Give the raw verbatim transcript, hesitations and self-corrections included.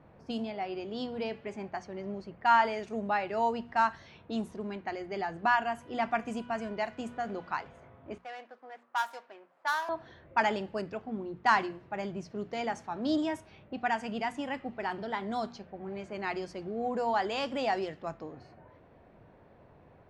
cine al aire libre, presentaciones musicales, rumba aeróbica, instrumentales de las barras y la participación de artistas locales. Este evento es un espacio pensado para el encuentro comunitario, para el disfrute de las familias y para seguir así recuperando la noche como un escenario seguro, alegre y abierto a todos.